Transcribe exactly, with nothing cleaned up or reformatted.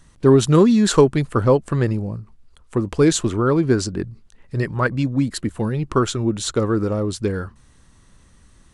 There was no use hoping for help from anyone, for the place was rarely visited, and it might be weeks before any person would discover that I was there.